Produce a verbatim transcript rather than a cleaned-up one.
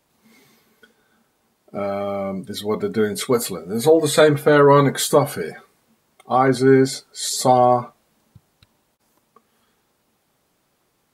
Um, this is what they do in Switzerland. It's all the same pharaonic stuff here. Isis, Sa.